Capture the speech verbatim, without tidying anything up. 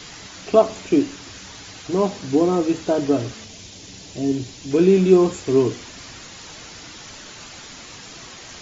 Clark Street, North Buona Vista Drive, and Belilios Road.